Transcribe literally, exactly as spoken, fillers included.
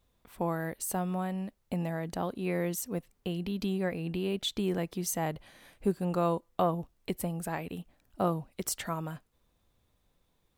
for someone in their adult years with A D D or A D H D, like you said, who can go, oh, it's anxiety. Oh, it's trauma.